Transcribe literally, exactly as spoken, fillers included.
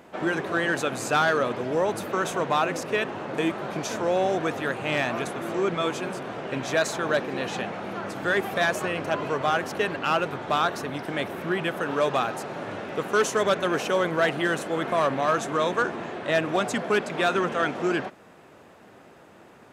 We are the creators of Zyro, the world's first robotics kit that you can control with your hand, just with fluid motions and gesture recognition. It's a very fascinating type of robotics kit, and out of the box, you can make three different robots. The first robot that we're showing right here is what we call our Mars rover, and once you put it together with our included